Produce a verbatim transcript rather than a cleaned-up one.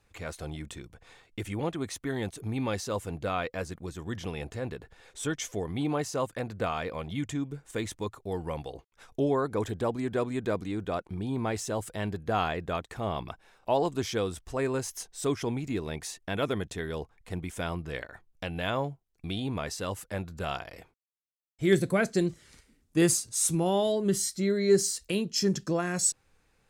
Cast on YouTube. If you want to experience Me, Myself, and Die as it was originally intended, search for Me, Myself, and Die on YouTube, Facebook, or Rumble. Or go to w w w dot me myself and die dot com. All of the show's playlists, social media links, and other material can be found there. And now, Me, Myself, and Die. Here's the question. This small, mysterious, ancient glass